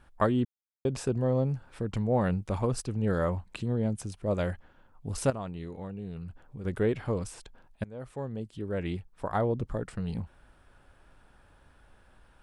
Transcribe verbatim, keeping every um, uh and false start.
"Are ye good?" said Merlin, "for tomorn the host of Nero, King Rience's brother, will set on you or noon with a great host, and therefore make ye ready, for I will depart from you."